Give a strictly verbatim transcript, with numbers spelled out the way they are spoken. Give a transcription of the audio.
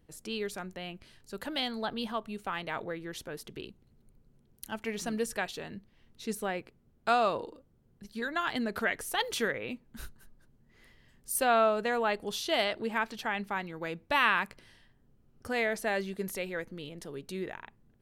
S D or something. So come in, let me help you find out where you're supposed to be. After some discussion, she's like, oh, you're not in the correct century. So they're like, well, shit, we have to try and find your way back. Claire says, you can stay here with me until we do that.